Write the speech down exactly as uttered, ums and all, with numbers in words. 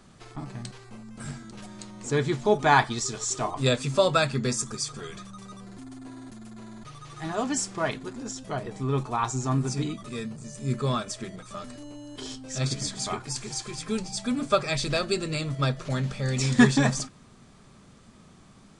Okay. So if you pull back, you just stop. Yeah, if you fall back, you're basically screwed. And I love his sprite. Look at his sprite. It's the little glasses on the so beak. Yeah, you go on, Screwed McFuck. Screwed actually, McFuck. Screwed, Screwed, Screwed, Screwed McFuck. Actually, that would be the name of my porn parody version of.